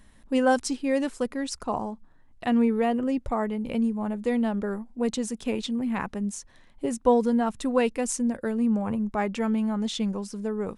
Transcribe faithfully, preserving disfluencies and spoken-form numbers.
We love to hear the Flickers call, and we readily pardon any one of their number, which, as occasionally happens, is bold enough to wake us in the early morning by drumming on the shingles of the roof.